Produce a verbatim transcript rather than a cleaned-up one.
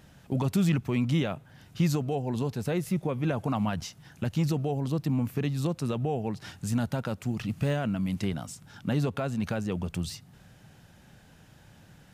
Ugatuzi ulipoingia hizo borehole zote sasa si kwa vile hakuna maji, lakini hizo borehole zote, mfereji zote za boreholes zinataka tu repair na maintenance, na hizo kazi ni kazi ya ugatuzi.